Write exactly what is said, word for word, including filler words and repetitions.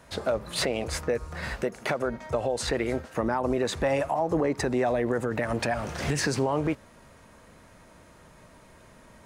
of scenes that, that covered the whole city, from Alamitos Bay all the way to the L A River downtown. This is Long Beach.